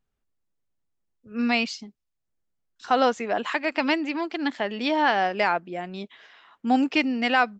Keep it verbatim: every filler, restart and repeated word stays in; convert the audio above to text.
ماشي. خلاص، يبقى الحاجة كمان دي ممكن نخليها لعب يعني. ممكن نلعب